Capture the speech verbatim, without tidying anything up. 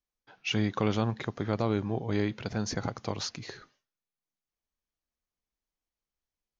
że jej koleżanki opowiadały mu o jej pretensjach aktorskich.